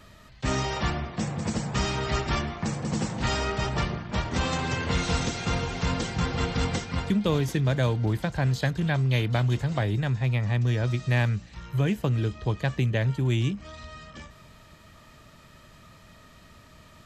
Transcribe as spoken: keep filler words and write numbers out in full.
Chúng tôi xin mở đầu buổi phát thanh sáng thứ Năm ngày ba mươi tháng bảy năm hai nghìn không trăm hai mươi ở Việt Nam với phần lược thuật các tin đáng chú ý.